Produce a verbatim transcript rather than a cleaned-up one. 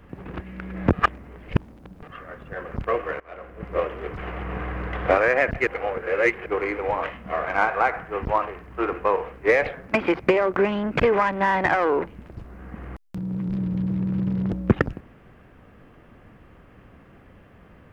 Chairman's program, I don't think so. Well, they have to get them over there. They can go to either one. All right. And I'd like to go to one to include them both. Yes? Missus Bill Green, two one nine zero.